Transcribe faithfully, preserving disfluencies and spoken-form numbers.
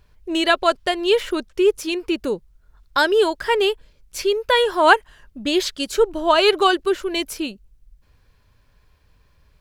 নিরাপত্তা নিয়ে সত্যিই চিন্তিত। আমি ওখানে ছিনতাই হওয়ার বেশ কিছু ভয়ের গল্প শুনেছি।